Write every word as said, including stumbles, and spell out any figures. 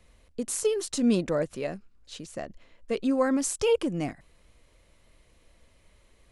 "It seems to me, Dorothea," she said, "that you are mistaken there.